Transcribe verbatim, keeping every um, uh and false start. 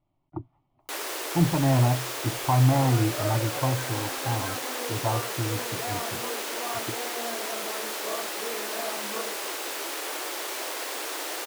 Punta-Mera is primarily an agricultural town without touristic interest.